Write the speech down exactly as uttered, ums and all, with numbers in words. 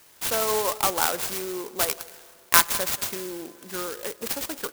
also allows you, like, access to your, it says, like, your